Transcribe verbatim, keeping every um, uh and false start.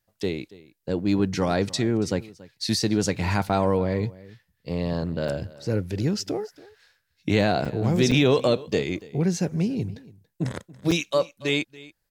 date that we would drive to. It was like Sioux City was like a half hour away. And uh, was that a video store? Yeah, video update. What does that mean? We update